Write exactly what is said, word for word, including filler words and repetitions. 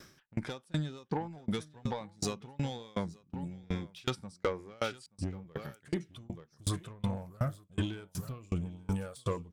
эм ка цэ не затронул, Газпромбанк затронула, честно сказать, ерунда. Крипту затронула, да? Или это тоже не особо?